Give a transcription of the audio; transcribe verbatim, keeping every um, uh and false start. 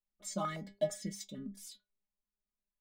outside assistance.